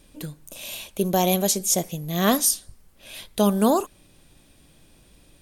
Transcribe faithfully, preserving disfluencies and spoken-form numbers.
την παρέμβαση της Αθηνάς, τον όρκο